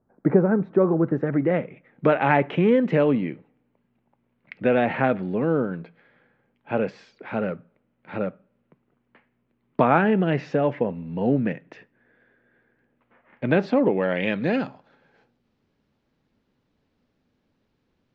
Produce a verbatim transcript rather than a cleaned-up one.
because I'm struggling with this every day. But I can tell you that I have learned how to how to how to buy myself a moment. And that's sort of where I am now.